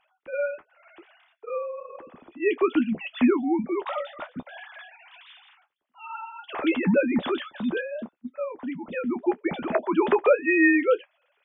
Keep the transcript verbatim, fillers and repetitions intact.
이것을 좀 지키려고 노력하는 저희 옛날 링처 좋던데. 그리고 그냥 놓고 빼도 그 정도까지 가지고